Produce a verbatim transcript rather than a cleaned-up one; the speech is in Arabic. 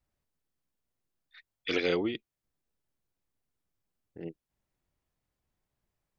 الغاوي. مم.